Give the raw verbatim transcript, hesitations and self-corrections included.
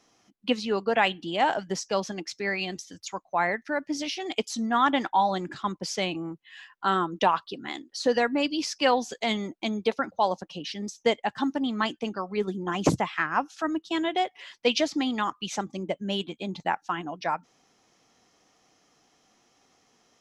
gives you a good idea of the skills and experience that's required for a position. It's not an all-encompassing um, document. So there may be skills and, and different qualifications that a company might think are really nice to have from a candidate. They just may not be something that made it into that final job